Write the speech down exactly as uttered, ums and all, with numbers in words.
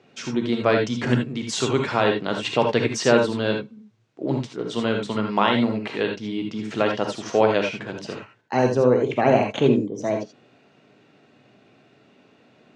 Schule gehen, weil die könnten die zurückhalten. Also ich glaube, da gibt es ja so eine, und, so eine, so eine Meinung, die, die vielleicht dazu vorherrschen könnte. Also ich war ja Kind, das heißt,